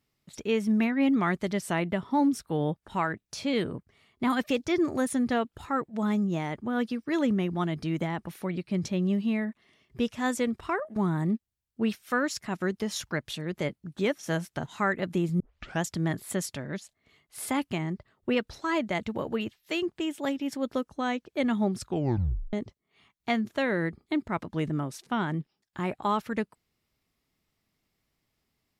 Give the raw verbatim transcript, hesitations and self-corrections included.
is Mary and Martha Decide to Homeschool Part two. Now, if you didn't listen to Part one yet, well, you really may want to do that before you continue here, because in Part one, we first covered the scripture that gives us the heart of these New Testament sisters. Second, we applied that to what we think these ladies would look like in a homeschool environment. And third, and probably the most fun, I offered a